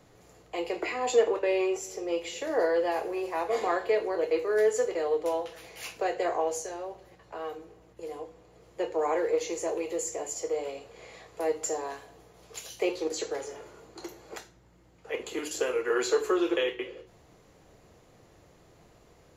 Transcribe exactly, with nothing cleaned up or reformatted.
and compassionate ways to make sure that we have a market where labor is available, but they're also, um, you know, the broader issues that we discussed today. But uh, thank you, Mister President. Thank you, Senator. Is there further debate?